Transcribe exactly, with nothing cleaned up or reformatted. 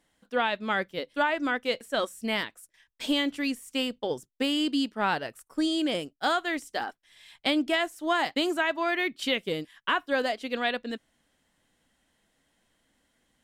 Thrive Market. Thrive Market sells snacks, pantry staples, baby products, cleaning, other stuff. And guess what? Things I've ordered, chicken. I throw that chicken right up in the